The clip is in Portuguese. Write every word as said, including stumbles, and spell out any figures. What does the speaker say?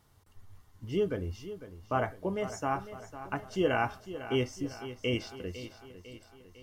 Diga-lhes para começar a tirar esses extras.